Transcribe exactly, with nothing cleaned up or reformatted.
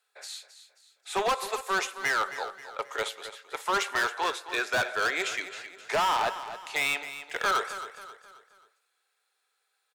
So what's the first miracle of Christmas? The first miracle is, is that very issue. God came to earth.